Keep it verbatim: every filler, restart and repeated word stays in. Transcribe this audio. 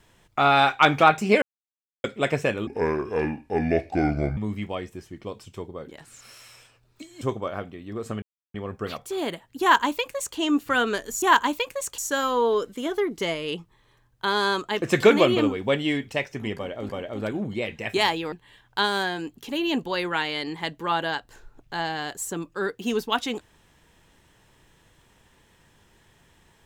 Uh, I'm glad to hear it. Like I said, a, a, a, a lot going on. Movie-wise this week, lots to talk about. Yes. Talk about, haven't you? You've got something you want to bring up. I did. Yeah, I think this came from... Yeah, I think this... So, the other day... Um, I, it's a good Canadian... one, by the way. When you texted me about it, I was, about it, I was like, ooh, yeah, definitely. Yeah, you were... Um, Canadian boy Ryan had brought up uh, some... Er- he was watching...